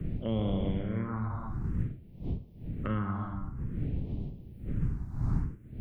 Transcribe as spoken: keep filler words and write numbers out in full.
อ๋ออ่า